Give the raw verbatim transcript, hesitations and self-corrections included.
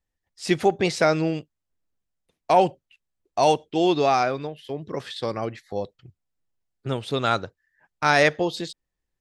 Se for pensar num ao, ao todo, ah, eu não sou um profissional de foto, não sou nada. A Apple, você